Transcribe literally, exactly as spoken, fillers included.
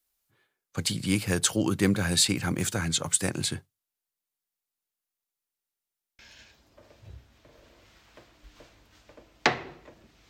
fordi de ikke havde troet dem, der havde set ham efter hans opstandelse.